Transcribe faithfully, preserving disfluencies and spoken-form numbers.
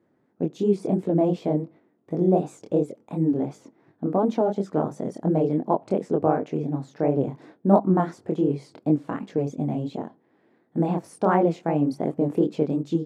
Reduce inflammation. The list is endless. And Bond-Chartres glasses are made in optics laboratories in Australia, not mass-produced in factories in Asia. And they have stylish frames that have been featured in G